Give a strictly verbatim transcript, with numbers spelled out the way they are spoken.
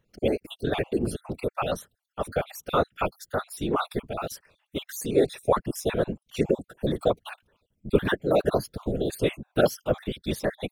landing zone के पास अफगानिस्तान पाकिस्तान सीमा के पास एक C H forty seven Chinook helicopter दुर्घटनाग्रस्त होने से दस अमेरिकी सैनिक